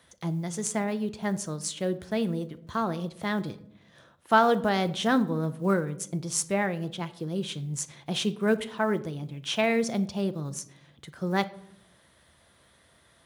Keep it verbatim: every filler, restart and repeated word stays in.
and necessary utensils showed plainly that Polly had found it, followed by a jumble of words and despairing ejaculations as she groped hurriedly under chairs and tables to collect